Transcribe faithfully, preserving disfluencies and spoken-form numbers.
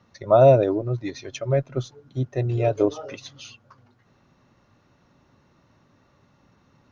aproximada de unos dieciocho metros y tenía dos pisos.